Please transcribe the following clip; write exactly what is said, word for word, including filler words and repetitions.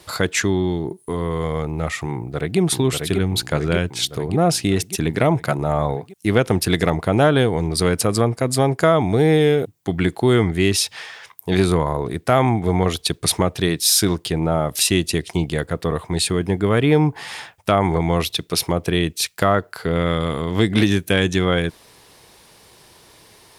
Хочу э, нашим дорогим слушателям сказать, что у нас есть телеграм-канал. И в этом телеграм-канале, он называется «От звонка до звонка», мы публикуем весь визуал. И там вы можете посмотреть ссылки на все те книги, о которых мы сегодня говорим. Там вы можете посмотреть, как э, выглядит и одевает